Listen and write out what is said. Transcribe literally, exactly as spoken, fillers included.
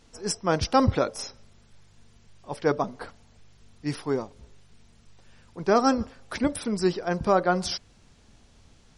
ist mein Stammplatz auf der Bank, wie früher. Und daran knüpfen sich ein paar ganz